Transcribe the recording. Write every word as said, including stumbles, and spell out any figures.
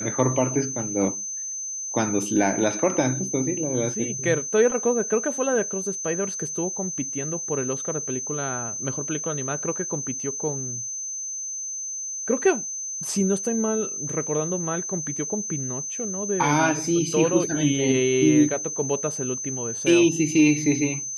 La mejor parte es cuando, cuando la- las cortan, justo, sí, la de las Sí, que películas. todavía recuerdo que creo que fue la de Across the Spiders que estuvo compitiendo por el Oscar de película, mejor película animada. Creo que compitió con, creo que, si no estoy mal, recordando mal, compitió con Pinocho, ¿no? De Ah, Guillermo sí, del sí, Toro justamente. y El Sí, gato con botas, el último sí, deseo. sí, sí, sí, sí.